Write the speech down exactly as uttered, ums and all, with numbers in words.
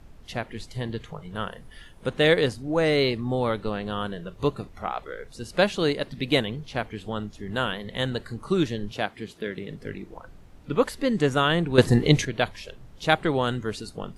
chapters ten to twenty-nine. But there is way more going on in the book of Proverbs, especially at the beginning, chapters one through nine, and the conclusion, chapters thirty and thirty-one. The book's been designed with an introduction, chapter one, verses one